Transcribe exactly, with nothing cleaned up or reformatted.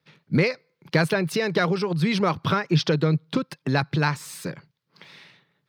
Mais, qu'à cela ne tienne, car aujourd'hui, je me reprends et je te donne toute la place.